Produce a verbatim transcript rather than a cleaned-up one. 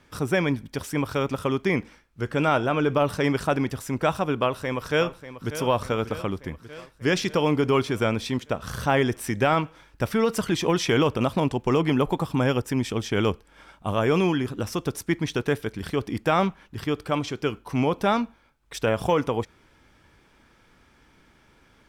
חזה הם מתייחסים אחרת לחלוטין. וכנ"ל, למה לבעל חיים אחד הם מתייחסים ככה, ולבעל חיים אחר בצורה אחרת לחלוטין. ויש יתרון גדול שזה אנשים שאתה חי לצידם, אתה אפילו לא צריך לשאול שאלות, אנחנו אנתרופולוגים לא כל כך מהר רצים לשאול שאלות. הרעיון הוא לעשות תצפית משתתפת, לחיות איתם, לחיות כמה שיותר כמותם, כשאתה יכול, אתה רואה...